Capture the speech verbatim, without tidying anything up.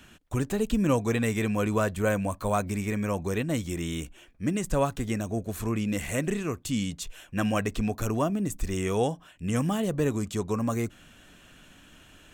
Kũrĩ tarĩki mĩrongo ĩrĩ na igĩrĩ mweri wa Julai mwaka wa ngiri igĩrĩ mĩrongo ĩrĩ na igĩrĩ, Minista wa kĩgĩna gũkũ bũrũri-inĩ Henry Rotich na mwandĩki mũkaru wa ministry ĩyo nĩo marĩa mbere gũikio ngono magĩ